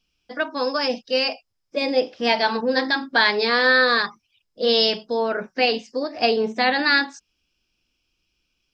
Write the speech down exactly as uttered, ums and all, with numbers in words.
propongo es que, ten- que hagamos una campaña eh, por Facebook e Instagram Ads